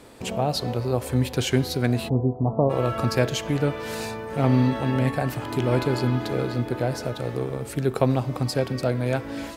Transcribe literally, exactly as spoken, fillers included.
Spaß und das ist auch für mich das Schönste, wenn ich Musik mache oder Konzerte spiele ähm, und merke einfach, die Leute sind, äh, sind begeistert. Also viele kommen nach dem Konzert und sagen, naja,